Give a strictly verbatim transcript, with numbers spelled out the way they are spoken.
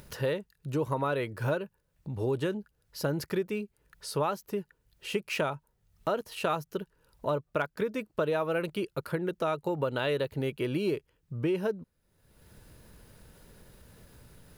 है जो हमारे घर, भोजन, संस्कृति, स्वास्थ्य, शिक्षा, अर्थशास्त्र और प्राकृतिक पर्यावरण की अखंडता को बनाए रखने के लिए बेहद